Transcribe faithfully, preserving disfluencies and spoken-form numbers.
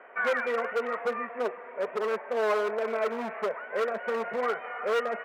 Je le mets en première position. Et pour l'instant, euh, l'analyse, elle a cinq points. Elle a